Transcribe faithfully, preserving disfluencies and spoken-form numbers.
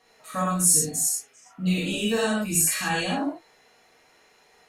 provinces: Nueva Vizcaya,